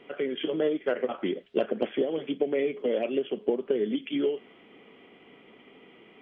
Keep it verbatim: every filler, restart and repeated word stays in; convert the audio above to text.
atención médica rápida, la capacidad de un equipo médico de darle soporte de líquidos,